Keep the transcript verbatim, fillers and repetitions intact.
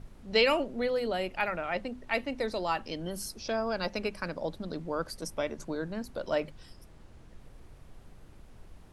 they don't really like, I don't know. I think I think there's a lot in this show, and I think it kind of ultimately works despite its weirdness. But like,